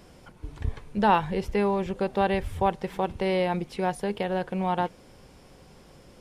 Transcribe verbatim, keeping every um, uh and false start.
Da, este o jucătoare foarte, foarte ambițioasă, chiar dacă nu arată